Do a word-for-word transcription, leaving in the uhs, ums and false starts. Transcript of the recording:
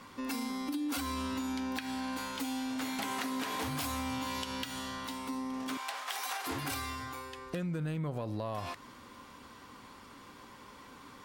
In the name of Allah,